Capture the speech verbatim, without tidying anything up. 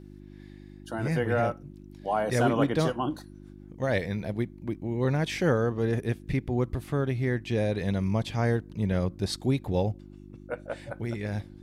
Trying yeah, to figure out have, why I yeah, sounded we, we like a chipmunk. Right, and we, we we're not sure, but if people would prefer to hear Jed in a much higher, you know, the squeakquel, we uh,